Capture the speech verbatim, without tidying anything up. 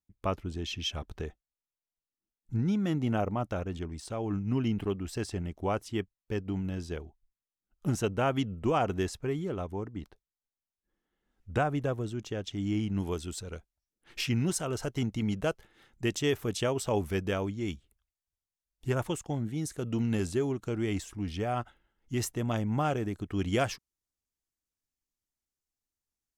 patruzeci și șapte. Nimeni din armata regelui Saul nu-l introdusese în ecuație pe Dumnezeu. Însă David doar despre el a vorbit. David a văzut ceea ce ei nu văzuseră și nu s-a lăsat intimidat de ce făceau sau vedeau ei. El a fost convins că Dumnezeul căruia îi slujea este mai mare decât uriașul